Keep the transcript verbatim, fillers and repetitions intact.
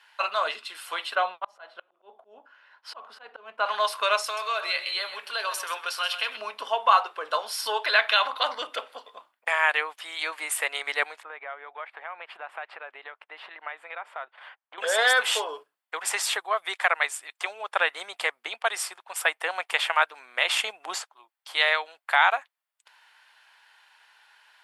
Não, a gente foi tirar uma sátira do Goku, só que o Saitama tá no nosso coração agora. E, e é muito legal você ver um personagem que é muito roubado, pô. Ele dá um soco, ele acaba com a luta, pô. Cara, eu vi, eu vi esse anime, ele é muito legal. E eu gosto realmente da sátira dele, é o que deixa ele mais engraçado. Eu não sei é, se pô. Eu não sei se chegou a ver, cara, mas tem um outro anime que é bem parecido com o Saitama, que é chamado Mecha e Músculo, que é um cara...